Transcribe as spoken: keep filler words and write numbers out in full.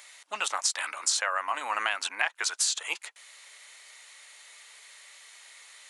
One does not stand on ceremony when a man's neck is at stake.